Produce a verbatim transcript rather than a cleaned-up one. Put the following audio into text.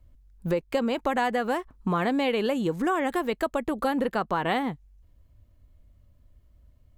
வெக்கமே படாதவ மணமேடையில எவ்ளோ அழகா வெக்கப்பட்டு உட்கார்ந்திருக்கா பாரேன்.